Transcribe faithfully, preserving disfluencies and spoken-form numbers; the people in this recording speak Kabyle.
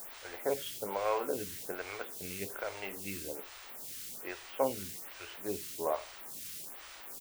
lḥiɣ s temɣawla deg tlemmast n yixxamen izdiden, yeṭṭsen deg tusdidt ṭṭlam.